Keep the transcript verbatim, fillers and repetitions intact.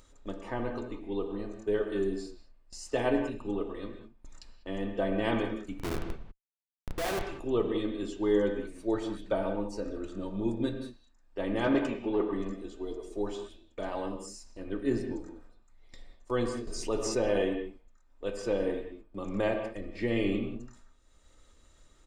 mechanical equilibrium, there is static equilibrium and dynamic equilibrium. Static equilibrium is where the forces balance and there is no movement. Dynamic equilibrium is where the forces balance and there is movement. For instance, let's say, let's say Mehmet and Jane